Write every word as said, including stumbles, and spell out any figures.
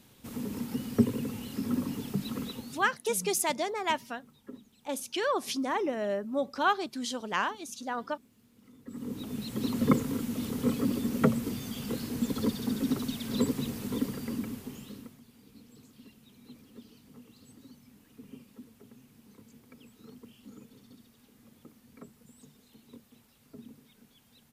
Voir qu'est-ce que ça donne à la fin. Est-ce que au final, euh, mon corps est toujours là? Est-ce qu'il a encore...